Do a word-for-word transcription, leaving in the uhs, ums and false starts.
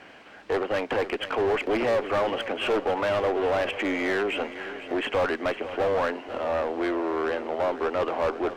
everything take its course. We have grown a considerable amount over the last few years, and we started making flooring. Uh, we were in the lumber and other hardwood